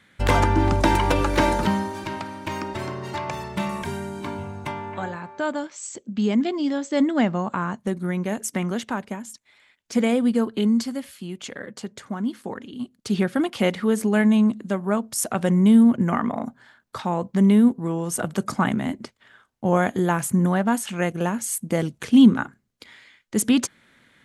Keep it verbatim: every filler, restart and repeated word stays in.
Hola a todos. Bienvenidos de nuevo a the Gringa Spanglish Podcast. Today we go into the future to twenty forty to hear from a kid who is learning the ropes of a new normal called the new rules of the climate, or las nuevas reglas del clima. The speech